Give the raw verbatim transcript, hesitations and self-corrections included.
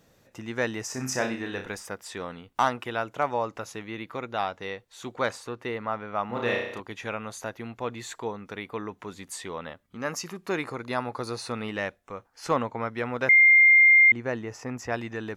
i livelli essenziali delle prestazioni. Anche l'altra volta, se vi ricordate, su questo tema avevamo detto che c'erano stati un po' di scontri con l'opposizione. Innanzitutto ricordiamo cosa sono i L E P. Sono, come abbiamo detto, livelli essenziali delle